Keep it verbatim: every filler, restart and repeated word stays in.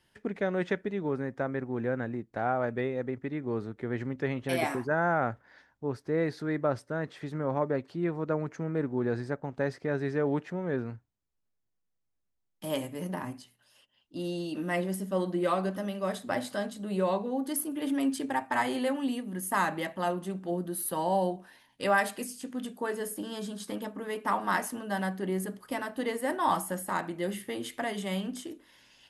Porque à noite é perigoso, né? Tá mergulhando ali e tal, é bem, é bem perigoso. Que eu vejo muita gente, né, depois, É, ah, gostei, suei bastante, fiz meu hobby aqui, eu vou dar um último mergulho. Às vezes acontece que às vezes é o último mesmo. é verdade. E, mas você falou do yoga, eu também gosto bastante do yoga, ou de simplesmente ir pra praia e ler um livro, sabe? Aplaudir o pôr do sol. Eu acho que esse tipo de coisa assim, a gente tem que aproveitar ao máximo da natureza, porque a natureza é nossa, sabe? Deus fez pra gente.